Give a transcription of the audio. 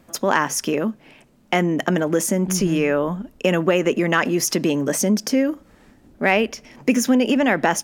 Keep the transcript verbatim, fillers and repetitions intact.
will ask you, and I'm going to listen mm-hmm. to you in a way that you're not used to being listened to, right? Because when even our best